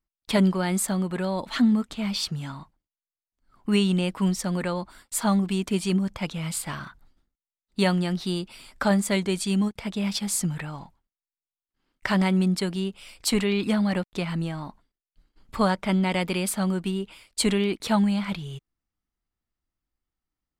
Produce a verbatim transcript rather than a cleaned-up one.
견고한 성읍으로 황무케 하시며 외인의 궁성으로 성읍이 되지 못하게 하사 영영히 건설되지 못하게 하셨으므로 강한 민족이 주를 영화롭게 하며 포악한 나라들의 성읍이 주를 경외하리.